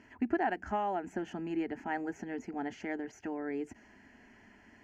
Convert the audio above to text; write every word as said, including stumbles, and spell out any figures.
We put out a call on social media to find listeners who want to share their stories.